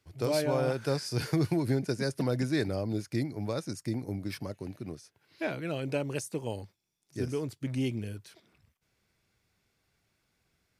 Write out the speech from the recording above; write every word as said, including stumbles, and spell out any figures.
Das war, ja war das, wo wir uns das erste Mal gesehen haben. Es ging um was? Es ging um Geschmack und Genuss. Ja, genau, in deinem Restaurant yes. sind wir uns begegnet.